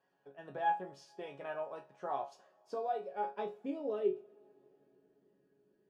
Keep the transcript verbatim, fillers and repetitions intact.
and the bathrooms stink, and I don't like the troughs. So, like, I feel like